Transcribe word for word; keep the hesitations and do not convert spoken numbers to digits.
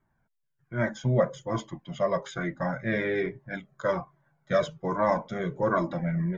Üheks uueks vastutusalaks sai ka E E L K diasporaatöö korraldamine.